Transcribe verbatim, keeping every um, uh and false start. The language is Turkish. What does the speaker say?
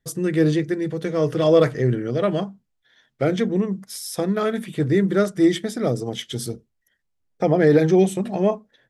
aslında geleceklerini ipotek altına alarak evleniyorlar ama bence bunun seninle aynı fikirdeyim. Biraz değişmesi lazım açıkçası. Tamam eğlence olsun ama